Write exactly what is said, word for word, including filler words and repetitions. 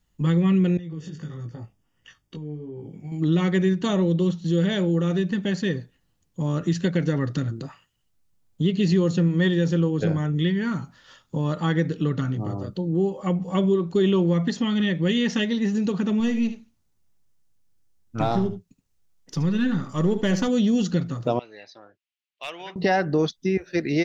भगवान बनने की कोशिश कर रहा था। तो ला के दे देता, और वो दोस्त जो है वो उड़ा देते पैसे, और इसका कर्जा बढ़ता रहता। ये किसी और से, मेरे जैसे लोगों से अच्छा। मांग लेगा, और आगे द- लौटा नहीं पाता। हाँ। तो वो अब अब वो कोई लोग वापस मांग रहे हैं, भाई ये साइकिल किसी दिन तो खत्म होएगी। क्योंकि वो, हाँ समझ रहे हैं ना, और वो पैसा वो यूज करता था। समझ गया समझ गया। और वो क्या है, दोस्ती फिर ये